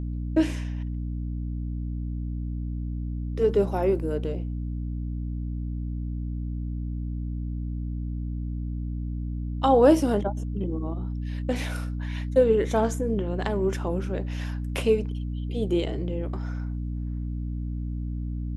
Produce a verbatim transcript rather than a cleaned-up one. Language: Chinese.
对对，华语歌，对。哦，我也喜欢张信哲，但是就比如张信哲的《爱如潮水》，K T V 必点这种。